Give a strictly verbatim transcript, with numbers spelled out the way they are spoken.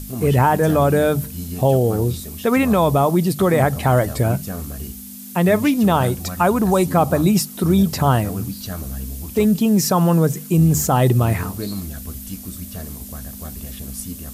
It had a lot of holes that we didn't know about. We just thought it had character. And every night, I would wake up at least three times thinking someone was inside my house.